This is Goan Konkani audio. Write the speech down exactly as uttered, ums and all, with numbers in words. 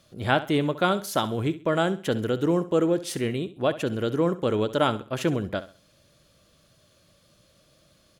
ह्या तेमकांक सामुहीकपणान चंद्रद्रोण पर्वत श्रेणी वा चंद्रद्रोण पर्वतरांग अशें म्हण्टात.